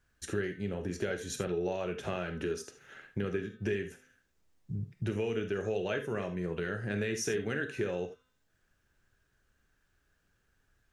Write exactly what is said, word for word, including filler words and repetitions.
It's great. You know, these guys who spend a lot of time just, you know, they, they've devoted their whole life around mule deer, and they say winter kill